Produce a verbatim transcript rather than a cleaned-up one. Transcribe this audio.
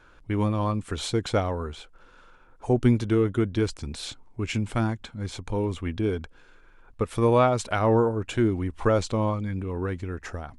We went on for six hours, hoping to do a good distance, which in fact I suppose we did, but for the last hour or two we pressed on into a regular trap.